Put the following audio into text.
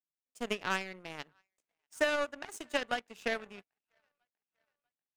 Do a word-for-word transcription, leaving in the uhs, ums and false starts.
to the Iron Man. So the message I'd like to share with you